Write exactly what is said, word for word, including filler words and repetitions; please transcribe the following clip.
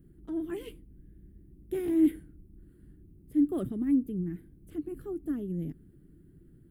โอ๊ยแกฉันโกรธเขามากจริงๆนะฉันไม่เข้าใจเลยอะ